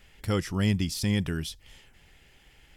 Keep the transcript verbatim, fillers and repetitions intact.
Coach Randy Sanders.